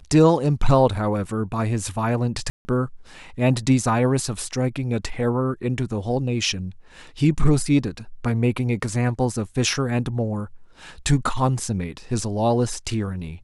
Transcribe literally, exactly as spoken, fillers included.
Still impelled, however, by his violent temper, and desirous of striking a terror into the whole nation, he proceeded, by making examples of Fisher and Moore, to consummate his lawless tyranny.